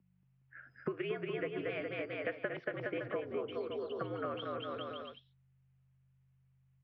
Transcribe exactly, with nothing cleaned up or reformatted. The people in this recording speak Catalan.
Podríem dir de Guimet que està més content que un gos, amb un os.